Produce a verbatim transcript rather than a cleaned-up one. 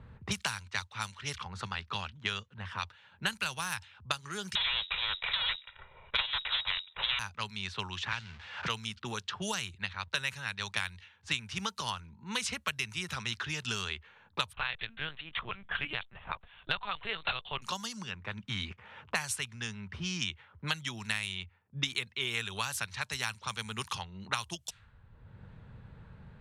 ที่ต่างจากความเครียดของสมัยก่อนเยอะนะครับนั่นแปลว่าบางเรื่องที่เรามีโซลูชันเรามีตัวช่วยนะครับแต่ในขณะเดียวกันสิ่งที่เมื่อก่อนไม่ใช่ประเด็นที่จะทำให้เครียดเลยกลับกลายเป็นเรื่องที่ชวนเครียดนะครับแล้วความเครียดของแต่ละคนก็ไม่เหมือนกันอีกแต่สิ่งหนึ่งที่มันอยู่ใน ดี เอ็น เอ หรือว่าสัญชาตญาณความเป็นมนุษย์ของเราทุก